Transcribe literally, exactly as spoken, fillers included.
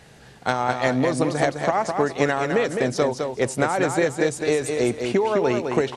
Uh, and Muslims have prospered in our midst. And so it's not as if this is a purely Christian